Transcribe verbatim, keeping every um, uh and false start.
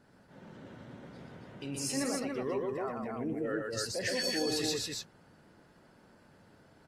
In cinematic Rogue Down maneuver, the special forces